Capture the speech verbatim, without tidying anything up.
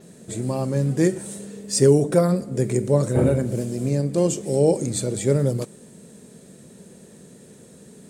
Aproximadamente se buscan de que puedan generar emprendimientos o inserción en el mercado.